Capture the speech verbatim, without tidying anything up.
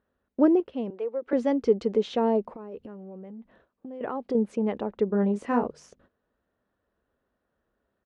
When they came, they were presented to the shy, quiet young woman whom they had often seen at Doctor Burney's house.